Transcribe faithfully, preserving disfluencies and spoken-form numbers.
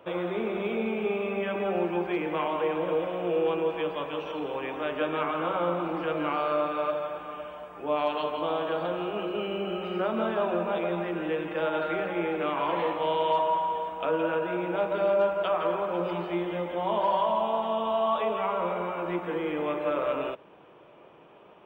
يموج في بعض ونفخ في الصور فجمعناهم جمعا وعرضنا جهنم يومئذ للكافرين عرضا الذين كانت أعينهم في غطاء عن ذكري وكانوا